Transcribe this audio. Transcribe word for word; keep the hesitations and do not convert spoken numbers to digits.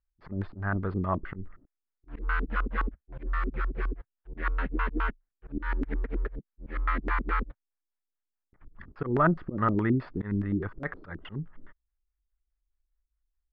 It's nice to have as an option. So last but not least, in the effects section,